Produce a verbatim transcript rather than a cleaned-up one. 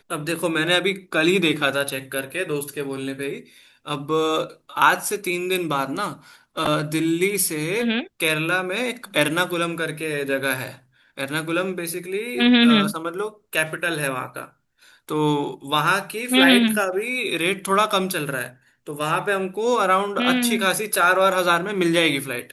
अब देखो, मैंने अभी कल ही देखा था चेक करके दोस्त के बोलने पे ही। अब आज से तीन दिन बाद ना, अ, दिल्ली से हम्म केरला में एक एर्नाकुलम करके जगह है। एर्नाकुलम बेसिकली हम्म हम्म समझ लो कैपिटल है वहाँ का। तो वहाँ की हम्म फ्लाइट हम्म का भी रेट थोड़ा कम चल रहा है। तो वहाँ पे हमको अराउंड अच्छी हम्म खासी चार बार हजार में मिल जाएगी फ्लाइट।